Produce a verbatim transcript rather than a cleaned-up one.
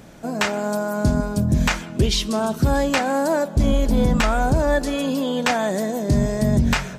विश्मा खया तेरे मारी